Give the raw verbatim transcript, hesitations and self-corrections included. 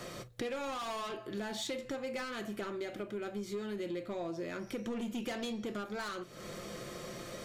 Però la scelta vegana ti cambia proprio la visione delle cose, anche politicamente parlando.